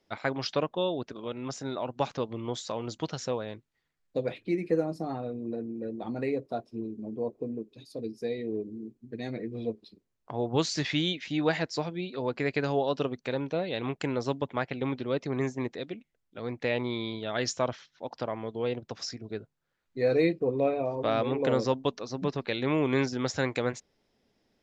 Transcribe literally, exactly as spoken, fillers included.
حاجة مشتركة، وتبقى مثلا الأرباح تبقى بالنص أو نظبطها سوا يعني. طب احكي لي كده مثلا على ال- ال- العملية بتاعت الموضوع كله بتحصل ازاي وبنعمل ايه بالظبط؟ هو بص، في في واحد صاحبي هو كده كده هو أضرب الكلام ده يعني، ممكن نظبط معاه أكلمه دلوقتي وننزل نتقابل لو أنت يعني عايز تعرف أكتر عن الموضوع يعني بتفاصيله كده. يا ريت والله يا عمر، فممكن يلا. أظبط أظبط وأكلمه وننزل مثلا كمان